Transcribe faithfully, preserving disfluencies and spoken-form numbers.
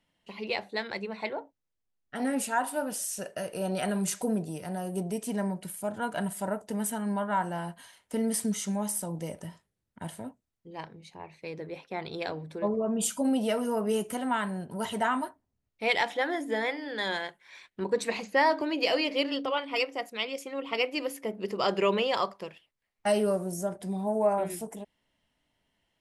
تحكي لي افلام قديمه حلوه. انا مش عارفه، بس يعني انا مش كوميدي. انا جدتي لما بتتفرج، انا اتفرجت مثلا مره على فيلم اسمه الشموع السوداء ده، عارفه؟ لا مش عارفه إيه ده، بيحكي عن ايه او بطوله هو مين؟ مش كوميدي قوي، هو بيتكلم عن واحد اعمى. هي الافلام الزمان آه، ما كنتش بحسها كوميدي قوي، غير طبعا الحاجات بتاعت اسماعيل ياسين والحاجات دي، بس كانت بتبقى دراميه اكتر. ايوه بالظبط، ما هو امم. فكره.